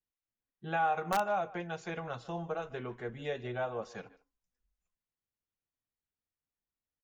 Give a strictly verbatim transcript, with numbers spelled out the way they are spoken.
La Armada apenas era una sombra de lo que había llegado a ser.